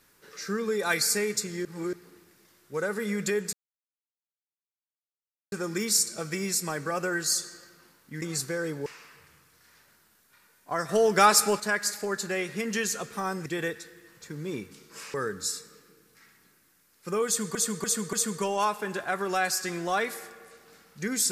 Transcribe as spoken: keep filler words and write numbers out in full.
Truly I say to you, whatever you did to the least of these my brothers, you did these very words. Our whole gospel text for today hinges upon the did it to me words. For those who, who, who, who go off into everlasting life, do so